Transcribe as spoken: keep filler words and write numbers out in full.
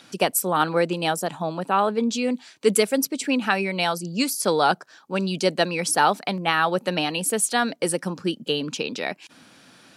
to get salon-worthy nails at home with Olive and June, the difference between how your nails used to look when you did them yourself and now with the Mani system is a complete game changer.